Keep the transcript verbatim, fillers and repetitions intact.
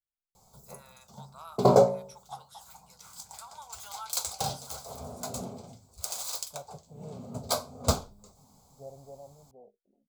Ee, o da e, çok çalışmayı gerektiriyor ama hocalar çok istiyor. Yarım dönemde de